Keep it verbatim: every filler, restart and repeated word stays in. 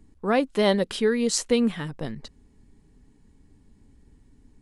Right then a curious thing happened.